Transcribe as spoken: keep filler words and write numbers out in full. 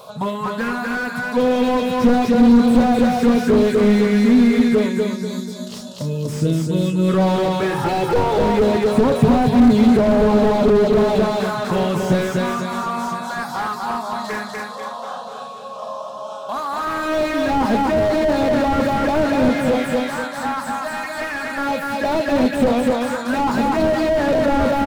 مادرت گفت کبوتر شده میدم آسمون را به هوای تو پدید آوردم آسمون آی لحظه رفتن تو لحظه